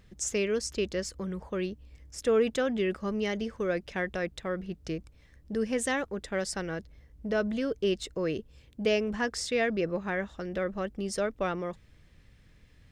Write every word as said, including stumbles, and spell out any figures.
serostatus অনুসৰি স্তৰিত দীৰ্ঘম্যাদী সুৰক্ষাৰ তথ্যৰ ভিত্তিত দুহেজাৰ ওঠৰ চনত ডব্লিউ এইচ অ'ই ডেংভাক্সিয়াৰ ব্যৱহাৰৰ সন্দৰ্ভত নিজৰ পৰামৰ্শ